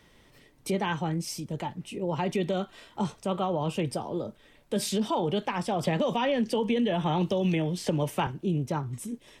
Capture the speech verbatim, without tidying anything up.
皆大欢喜的感觉。我还觉得啊，糟糕，我要睡着了的时候，我就大笑起来。可我发现周边的人好像都没有什么反应，这样子。